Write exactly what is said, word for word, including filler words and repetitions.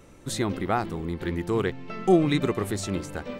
sia un privato, un imprenditore o un libero professionista.